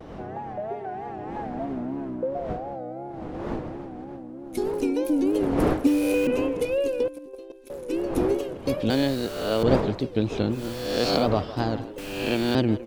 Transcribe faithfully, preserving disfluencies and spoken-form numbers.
Ahora que estoy pensando, trabajar,